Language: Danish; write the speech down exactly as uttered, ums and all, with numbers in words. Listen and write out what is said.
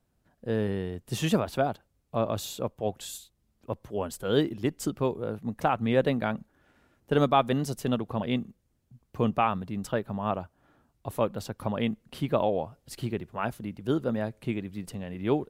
Øh, det synes jeg var svært, og, og, og, brugt, og bruger en stadig lidt tid på, men klart mere dengang. Det der med bare at vende sig til, når du kommer ind på en bar med dine tre kammerater, og folk, der så kommer ind, kigger over, så kigger de på mig, fordi de ved, hvem jeg er, kigger de, fordi de tænker en idiot,